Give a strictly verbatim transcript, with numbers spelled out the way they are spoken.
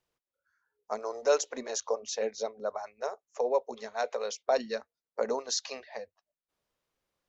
En un dels primers concerts amb la banda fou apunyalat a l'espatlla per un skinhead.